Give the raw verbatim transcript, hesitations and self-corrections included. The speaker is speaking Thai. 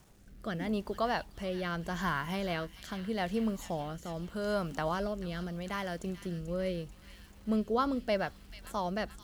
ก่อนหน้านี้กูก็แบบพยายามจะหาให้แล้วครั้งที่แล้วที่มึงขอซ้อมเพิ่มแต่ว่ารอบเนี้ยมันไม่ได้แล้วจริงๆเว้ยมึงกูว่ามึงไปแบบซ้อมแบบ